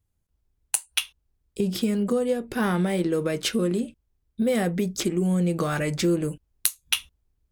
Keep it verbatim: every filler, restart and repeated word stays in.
I kin godi apar ma i lobo Acholi, me abic kilwongo ni got Ajolo.